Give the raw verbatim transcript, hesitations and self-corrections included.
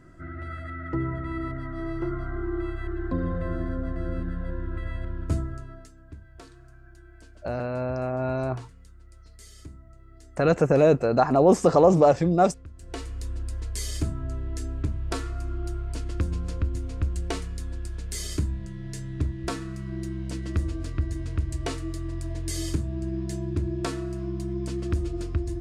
آه... تلاتة تلاتة. ده احنا بص خلاص بقى في منافسة.